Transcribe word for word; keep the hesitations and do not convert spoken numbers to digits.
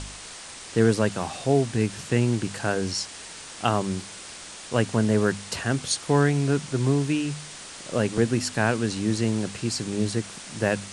there was like a whole big thing because, um, like when they were temp scoring the, the movie, like Ridley Scott was using a piece of music that